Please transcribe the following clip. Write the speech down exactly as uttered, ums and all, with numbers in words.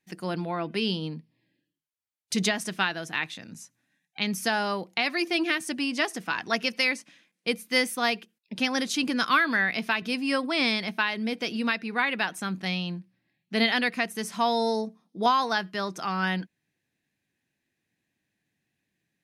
ethical and moral being to justify those actions. And so everything has to be justified. Like if there's, it's this like, I can't let a chink in the armor. If I give you a win, if I admit that you might be right about something, then it undercuts this whole wall I've built on